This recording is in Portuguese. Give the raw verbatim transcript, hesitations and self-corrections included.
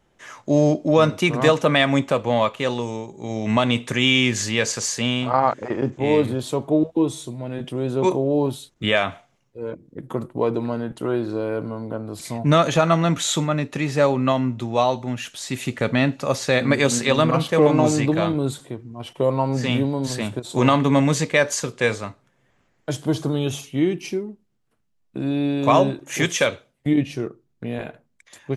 O, o antigo dele Então, também é muito bom, aquele o, o Money Trees e esse assim. ah, e depois, E, isso é o que eu ouço, Money Trees é o que eu o- ouço. yeah. É, eu curto bué do Money Trees, é a mesma grande som. Não, já não me lembro se o Money Trees é o nome do álbum especificamente ou se é. Mas eu, eu Hum, lembro-me de Acho ter que é o uma nome de uma música. música, acho que é o nome de Sim, uma sim. música O nome só. de uma música é de certeza. Mas depois também os Future, Qual? eh, os Future? Future, yeah.